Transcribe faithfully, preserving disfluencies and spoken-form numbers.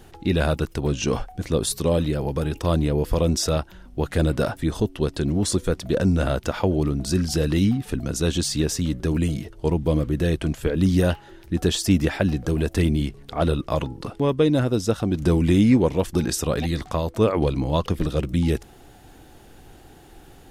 إلى هذا التوجه مثل أستراليا وبريطانيا وفرنسا وكندا، في خطوة وصفت بأنها تحول زلزالي في المزاج السياسي الدولي، وربما بداية فعلية لتجسيد حل الدولتين على الأرض. وبين هذا الزخم الدولي والرفض الإسرائيلي القاطع والمواقف الغربية